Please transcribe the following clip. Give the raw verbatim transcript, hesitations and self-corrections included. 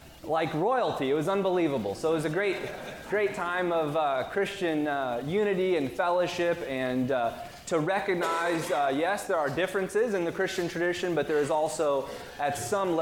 like royalty. It was unbelievable. So it was a great, great time of uh, Christian uh, unity and fellowship, and uh, to recognize, uh, yes, there are differences in the Christian tradition, but there is also, at some level,